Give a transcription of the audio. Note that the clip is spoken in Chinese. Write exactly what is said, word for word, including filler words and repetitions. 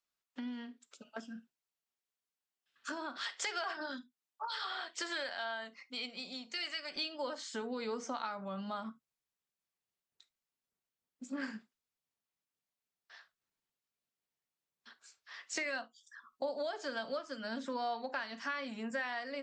嗯，怎么说？这个就是呃，你你你对这个英国食物有所耳闻吗？这个我我只能我只能说，我感觉他已经在类